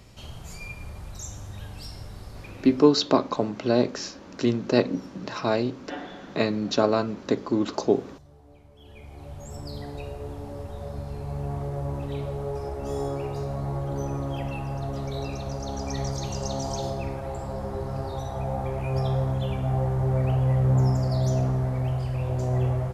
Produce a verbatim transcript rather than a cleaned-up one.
People's Park Complex, CleanTech Height and Jalan Tekukor.